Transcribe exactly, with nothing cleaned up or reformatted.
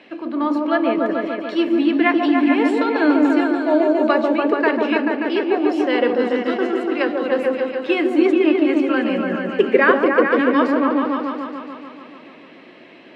do nosso planeta, que vibra em ressonância com o batimento cardíaco e com os cérebros de todas as criaturas que existem aqui nesse planeta. E gráfico aqui, nosso